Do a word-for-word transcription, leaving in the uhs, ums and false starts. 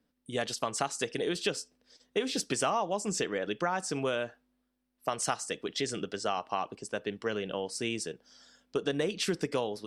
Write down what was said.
yeah, just fantastic. And it was just, it was just bizarre, wasn't it, really? Brighton were fantastic, which isn't the bizarre part because they've been brilliant all season. But the nature of the goals